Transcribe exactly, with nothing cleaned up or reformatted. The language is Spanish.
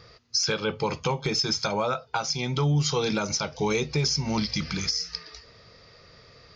Se reportó que se estaba haciendo uso de lanzacohetes múltiples.